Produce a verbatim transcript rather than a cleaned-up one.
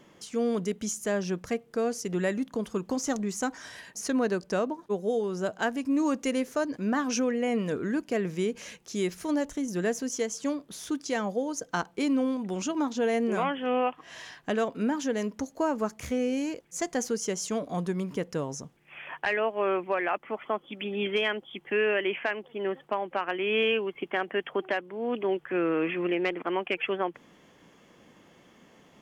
dépistage précoce et de la lutte contre le cancer du sein ce mois d'octobre. Rose, avec nous au téléphone, Marjolaine Lecalvé, qui est fondatrice de l'association Soutien Rose à Hénon. Bonjour Marjolaine. Bonjour. Alors Marjolaine, pourquoi avoir créé cette association en deux mille quatorze ? Alors euh, voilà, pour sensibiliser un petit peu les femmes qui n'osent pas en parler, ou c'était un peu trop tabou, donc euh, je voulais mettre vraiment quelque chose en